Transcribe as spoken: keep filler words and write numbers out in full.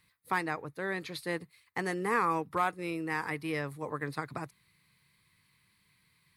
find out what they're interested, and then now broadening that idea of what we're going to talk about.